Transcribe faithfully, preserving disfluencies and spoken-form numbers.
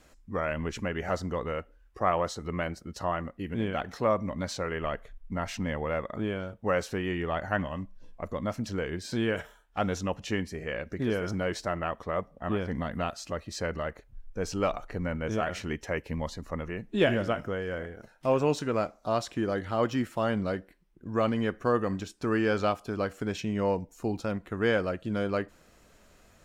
Graham, which maybe hasn't got the prowess of the men's at the time, even yeah. in that club, not necessarily like nationally or whatever. Yeah. Whereas for you, you're like, hang on, I've got nothing to lose. Yeah. And there's an opportunity here because yeah. there's no standout club. And yeah. I think like that's, like you said, like there's luck and then there's yeah. actually taking what's in front of you. Yeah, yeah. exactly. Yeah, yeah. I was also going to ask you, like, how do you find like running your program just three years after like finishing your full-time career? Like, you know, like